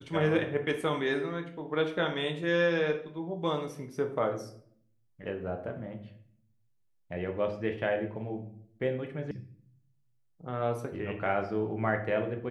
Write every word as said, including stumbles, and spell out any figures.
última re- repetição mesmo, é tipo, praticamente é tudo roubando assim que você faz. Exatamente. Aí eu gosto de deixar ele como penúltimo exercício. Ah, E no saquei. caso, o martelo depois